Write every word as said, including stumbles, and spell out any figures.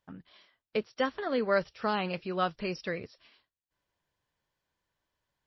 It's definitely worth trying if you love pastries.